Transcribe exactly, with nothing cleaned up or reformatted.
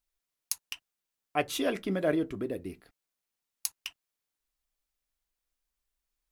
Achiel kimedo ariyo to bedo adek.